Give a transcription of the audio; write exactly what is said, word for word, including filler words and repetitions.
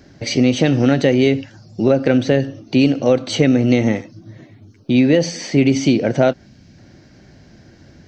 Vaccination होना चाहिए वह क्रमशः तीन और छः महीने हैं। यूएस सीडीसी अर्थात